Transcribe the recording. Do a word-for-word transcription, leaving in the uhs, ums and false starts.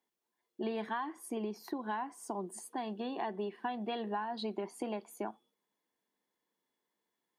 Les races et les sous-races sont distinguées à des fins d'élevage et de sélection.